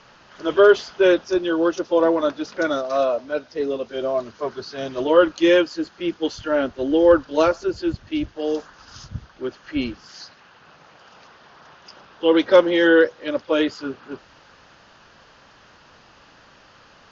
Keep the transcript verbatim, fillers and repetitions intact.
And the verse that's in your worship folder, I want to just kind of uh, meditate a little bit on and focus in. The Lord gives his people strength. The Lord blesses his people with peace. Lord, we come here in a place of